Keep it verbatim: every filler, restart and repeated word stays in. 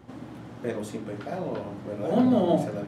Pero sin pecado, ¿verdad? ¿Cómo?